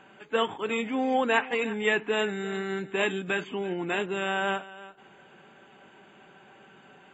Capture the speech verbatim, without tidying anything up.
تخرجون حلية تلبسونها